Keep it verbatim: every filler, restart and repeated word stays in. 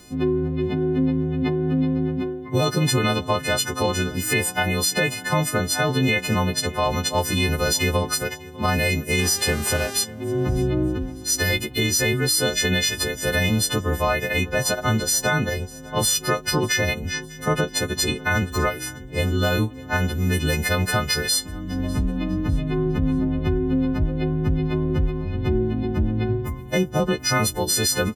Welcome to another podcast recorded at the fifth Annual Stake Conference held in the Economics Department of the University of Oxford. My name is Tim Phillips. STEG is a research initiative that aims to provide a better understanding of structural change, productivity and growth in low and middle-income countries. A public transport system